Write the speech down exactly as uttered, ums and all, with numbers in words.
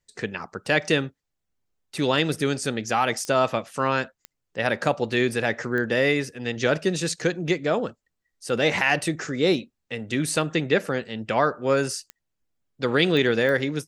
could not protect him. Tulane was doing some exotic stuff up front. They had a couple dudes that had career days, and then Judkins just couldn't get going. So they had to create and do something different, and Dart was the ringleader there. He was